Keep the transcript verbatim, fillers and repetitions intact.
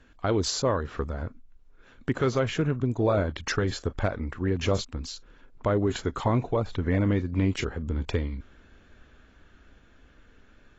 I was sorry for that, because I should have been glad to trace the patent readjustments by which the conquest of animated nature had been attained.